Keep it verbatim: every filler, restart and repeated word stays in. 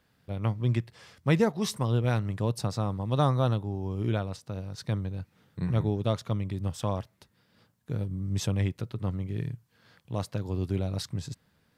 noh, mingid, ma ei tea, kust ma pean mingi otsa saama, ma tahan ka nagu üle lasta ja skämmida, mm-hmm. nagu tahaks ka mingi noh, saart, mis on ehitatud noh, mingi lastekodud üle laskmisest.